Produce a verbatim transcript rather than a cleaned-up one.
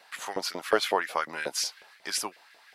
performance in the first forty-five minutes is the